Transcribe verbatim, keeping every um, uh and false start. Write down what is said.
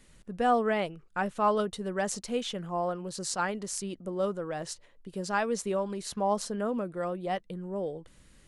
The bell rang. I followed to the recitation hall and was assigned a seat below the rest because I was the only small Sonoma girl yet enrolled.